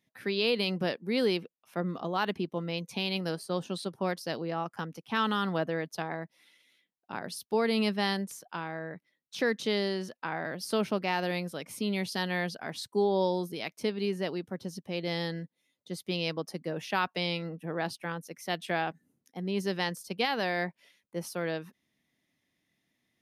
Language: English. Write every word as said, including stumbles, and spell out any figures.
creating, but really from a lot of people, maintaining those social supports that we all come to count on, whether it's our our sporting events, our churches, our social gatherings like senior centers, our schools, the activities that we participate in, just being able to go shopping, to restaurants, et cetera. And these events together, this sort of